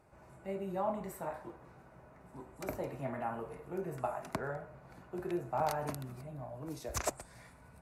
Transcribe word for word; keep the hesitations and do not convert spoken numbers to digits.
Baby, y'all need to stop. Let's take the camera down a little bit. Look at this body, girl. Look at this body. Hang on, let me show you.